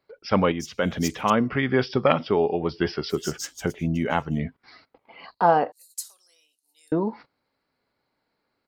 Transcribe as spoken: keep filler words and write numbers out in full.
somewhere you'd spent any time previous to that, or, or was this a sort of totally new avenue? Uh, totally new.